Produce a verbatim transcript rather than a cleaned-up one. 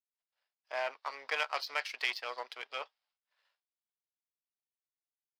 Um, I'm going to add some extra details onto it though.